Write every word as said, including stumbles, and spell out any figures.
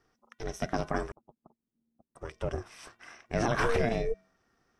En este caso, por ejemplo, cultura. Es algo que